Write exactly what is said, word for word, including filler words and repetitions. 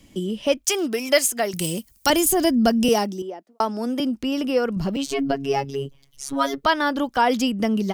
ಈ ಹೆಚ್ಚಿನ್ ಬಿಲ್ಡರ್ಸ್‌ಗಳ್ಗೆ ಪರಿಸರದ್ ಬಗ್ಗೆ ಆಗ್ಲಿ ಅಥವಾ ಮುಂದಿನ್ ಪೀಳ್ಗೆಯೋರ್ ಭವಿಷ್ಯದ್ ಬಗ್ಗೆ ಆಗ್ಲಿ ಸ್ವಲ್ಪನಾದ್ರೂ ಕಾಳ್ಜಿ ಇದ್ದಂಗಿಲ್ಲ.